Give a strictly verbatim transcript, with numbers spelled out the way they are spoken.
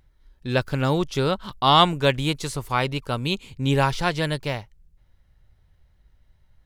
लखनऊ च आम गड्डियें च सफाई दी कमी निराशाजनक ऐ।